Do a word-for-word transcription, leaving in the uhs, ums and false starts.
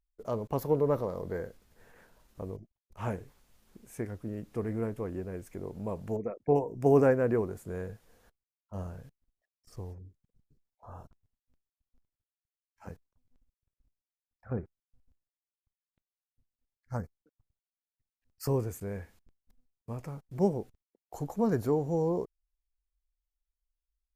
あのパソコンの中なので、あの、はい、正確にどれぐらいとは言えないですけど、まあ、膨大、膨膨大な量ですね。はい。そう。はい。はい。はい。はい。そうですね。また、もう、ここまで情報